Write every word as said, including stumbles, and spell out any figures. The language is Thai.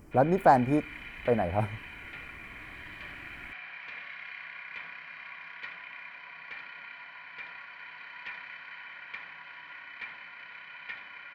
แล้วนี่แฟนพี่ไปไหนครับ